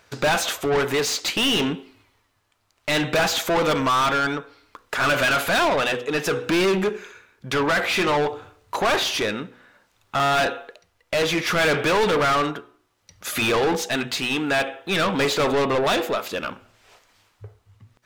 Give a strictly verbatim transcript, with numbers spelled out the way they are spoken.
best for this team and best for the modern kind of N F L. And, it, and it's a big directional question uh, as you try to build around Fields and a team that, you know, may still have a little bit of life left in them.